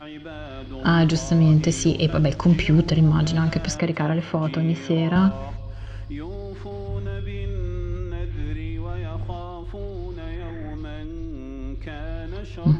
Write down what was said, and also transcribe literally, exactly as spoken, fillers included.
Ah, giustamente, sì. E vabbè, il computer immagino anche per scaricare le foto ogni sera. يوفون بالنذر ويخافون يوما كان Mh. شره